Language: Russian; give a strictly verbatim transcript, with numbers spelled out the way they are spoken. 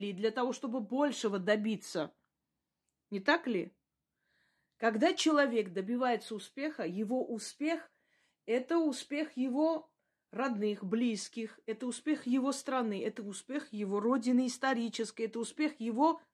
и для того, чтобы большего добиться. Не так ли? Когда человек добивается успеха, его успех – это успех его родных, близких, это успех его страны, это успех его родины исторической, это успех его